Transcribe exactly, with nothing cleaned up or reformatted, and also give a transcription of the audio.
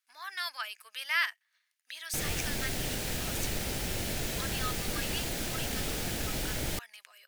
म नभएको बेला मेरो साइकलमा अनि अब मैले पैदल पर्ने भयो।